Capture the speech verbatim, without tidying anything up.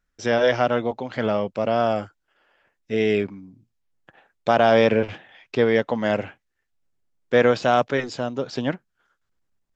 sea dejar algo congelado para, eh, para ver qué voy a comer. Pero estaba pensando, señor.